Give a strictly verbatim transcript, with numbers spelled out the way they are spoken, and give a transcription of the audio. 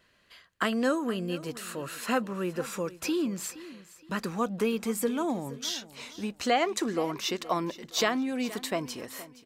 I know we need it for February the fourteenth, but what date is the launch? We plan to launch it on January the twentieth.